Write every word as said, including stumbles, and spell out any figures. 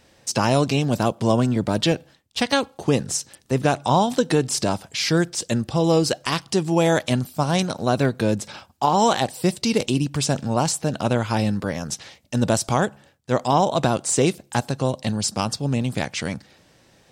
Style game without blowing your budget? Check out Quince. They've got all the good stuff, shirts and polos, activewear, and fine leather goods, all at fifty to eighty percent less than other high-end brands. And the best part? They're all about safe, ethical, and responsible manufacturing.